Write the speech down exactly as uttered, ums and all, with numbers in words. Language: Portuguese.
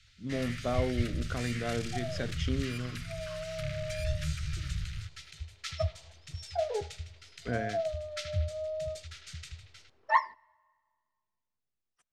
montar o, o calendário do jeito certinho, né? É.